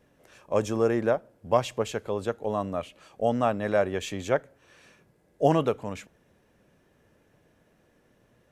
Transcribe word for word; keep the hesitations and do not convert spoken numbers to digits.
Acılarıyla baş başa kalacak olanlar, onlar neler yaşayacak? Onu da konuş.